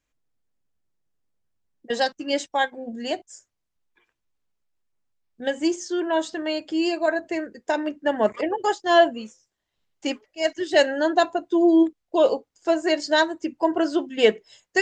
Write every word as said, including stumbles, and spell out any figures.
Mas já tinhas pago o bilhete? Mas isso nós também aqui agora está muito na moda. Eu não gosto nada disso. Tipo, que é do género, não dá para tu co- fazeres nada, tipo, compras o bilhete. Então